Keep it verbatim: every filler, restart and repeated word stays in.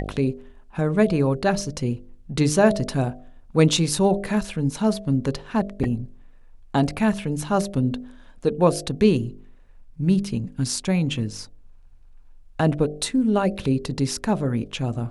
her ready audacity deserted her when she saw Catherine's husband that had been, and Catherine's husband that was to be, meeting as strangers, and but too likely to discover each other.